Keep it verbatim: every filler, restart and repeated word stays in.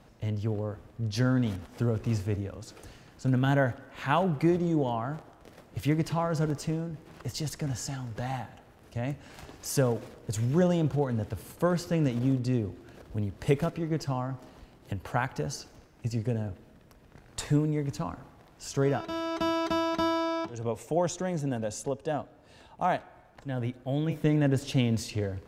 and your journey throughout these videos. So no matter how good you are, if your guitar is out of tune, it's just gonna sound bad, okay? So it's really important that the first thing that you do when you pick up your guitar and practice is you're gonna tune your guitar straight up. There's about four strings in there that slipped out. All right, now the only thing that has changed here